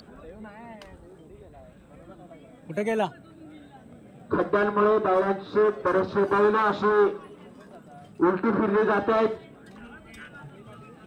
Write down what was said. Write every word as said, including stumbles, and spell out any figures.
कुठे गेला? खड्ड्यांमुळे बैलांचे बरेचसे बैल असे उलटी फिरले जात आहेत.